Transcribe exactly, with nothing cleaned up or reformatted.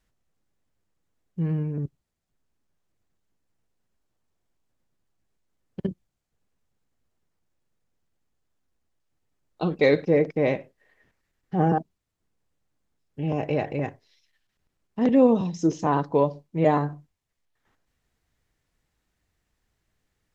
Hmm. Oke, oke, oke. Ah, ya, ya, ya. Aduh, susah aku. Ya,